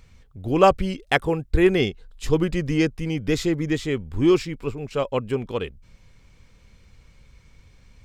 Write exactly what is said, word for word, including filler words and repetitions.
গোলাপী এখন ট্রেনে ছবিটি দিয়ে তিনি দেশে বিদেশে ভূয়সী প্রশংসা অর্জন করেন